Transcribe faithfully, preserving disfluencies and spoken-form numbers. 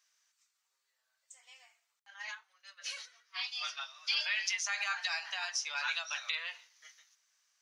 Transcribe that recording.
friends जैसा कि आप जानते हैं आज शिवानी का बर्थडे है